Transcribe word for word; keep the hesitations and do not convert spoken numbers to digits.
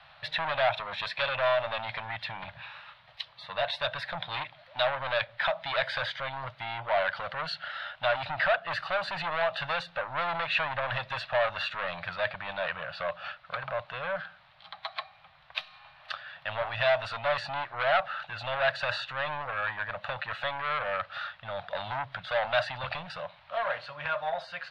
Just tune it afterwards. Just get it on and then you can retune. So that step is complete. Now we're going to cut the excess string with the wire clippers. Now you can cut as close as you want to this, but really make sure you don't hit this part of the string, because that could be a nightmare. So right about there. And what we have is a nice neat wrap. There's no excess string where you're going to poke your finger or, you know, a loop. It's all messy looking. So, all right, so we have all six